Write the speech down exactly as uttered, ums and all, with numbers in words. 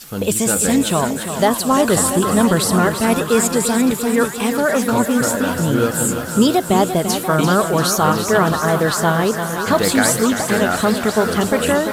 It's essential. That's why the Sleep Number Smart Bed is designed for your ever-evolving sleep needs. Need a bed that's firmer or softer on either side? Helps you sleep at a comfortable temperature?